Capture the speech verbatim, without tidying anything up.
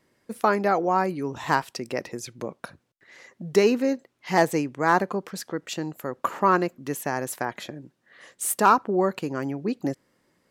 To find out why, you'll have to get his book. David has a radical prescription for chronic dissatisfaction. Stop working on your weakness